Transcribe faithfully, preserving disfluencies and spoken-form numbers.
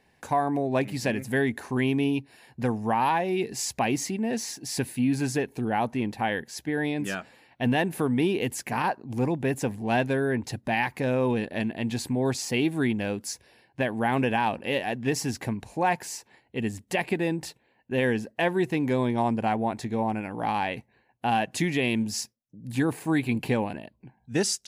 caramel. Like you said, it's very creamy. The rye spiciness suffuses it throughout the entire experience. Yeah. And then for me, it's got little bits of leather and tobacco and, and, and just more savory notes that round it out. It, this is complex. It is decadent. There is everything going on that I want to go on in a rye. Uh, two James, you're freaking killing it. This